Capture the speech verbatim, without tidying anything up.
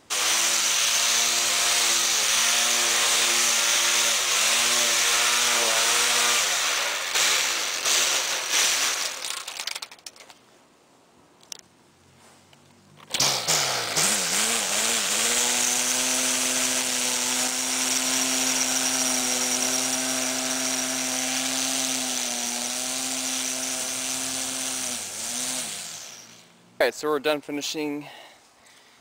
Alright, so we're done finishing